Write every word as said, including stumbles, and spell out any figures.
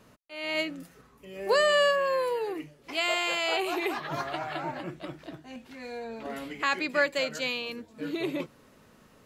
And Yay. Woo! Yay! Right. Thank you. Right, Happy birthday, Jane.